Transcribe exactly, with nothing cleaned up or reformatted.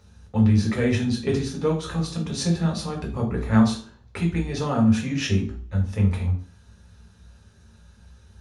On these occasions, it is the dog's custom to sit outside the public house, keeping his eye on a few sheep and thinking.